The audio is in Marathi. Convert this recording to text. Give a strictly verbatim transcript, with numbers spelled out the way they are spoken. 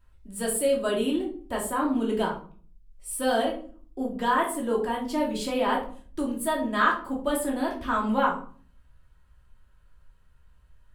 जसे वडील तसा मुलगा. सर, उगाच लोकांच्या विषयात तुमचं नाक खुपसणं थांबवा.